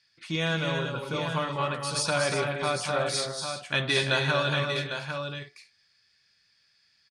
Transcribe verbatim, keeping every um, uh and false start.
piano in the Philharmonic Society of Patras and in the Hellenic